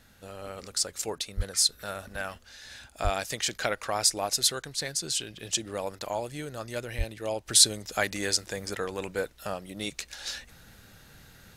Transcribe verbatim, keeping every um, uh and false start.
Uh, looks like fourteen minutes uh, now. Uh, I think should cut across lots of circumstances. Should, it should be relevant to all of you. And on the other hand, you're all pursuing ideas and things that are a little bit um, unique.